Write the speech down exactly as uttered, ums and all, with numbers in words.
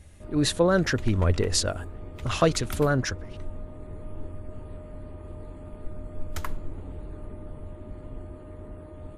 It was philanthropy, my dear sir. The height of philanthropy.